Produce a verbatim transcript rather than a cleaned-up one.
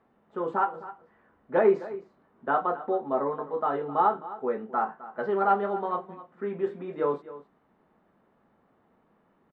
So, sa, guys, dapat po marunong po tayong magkwenta. Kasi marami akong mga previous videos